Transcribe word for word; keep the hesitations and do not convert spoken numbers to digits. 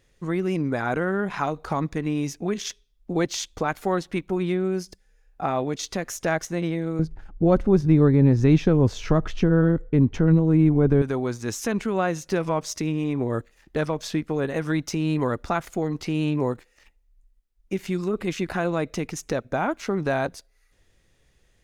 really matter how companies, which which platforms people used, uh, which tech stacks they used, what was the organizational structure internally, whether there was this centralized DevOps team or DevOps people in every team or a platform team, or if you look, if you kind of like take a step back from that,